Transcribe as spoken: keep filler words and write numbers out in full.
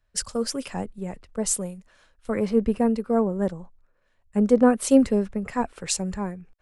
was closely cut yet bristling, for it had begun to grow a little, and did not seem to have been cut for some time.